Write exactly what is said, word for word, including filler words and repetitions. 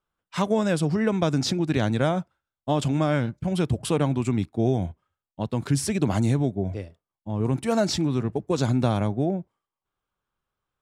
학원에서 훈련받은 친구들이 아니라 어, 정말 평소에 독서량도 좀 있고 어떤 글쓰기도 많이 해보고 네. 어, 이런 뛰어난 친구들을 뽑고자 한다라고